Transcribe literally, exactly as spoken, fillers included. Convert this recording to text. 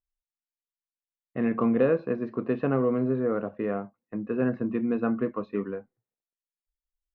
En el congrés es discuteixen arguments de geografia, entès en el sentit més ampli possible.